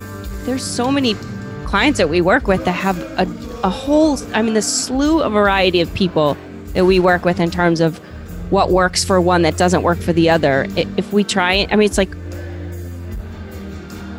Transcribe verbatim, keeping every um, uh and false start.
there's so many clients that we work with that have a, a whole, I mean, the slew of variety of people that we work with in terms of what works for one that doesn't work for the other. If we try, I mean, it's like,